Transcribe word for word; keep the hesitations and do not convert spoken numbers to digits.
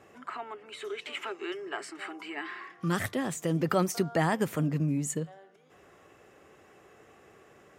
kommen und mich so richtig verwöhnen lassen von dir. Mach das, dann bekommst du Berge von Gemüse.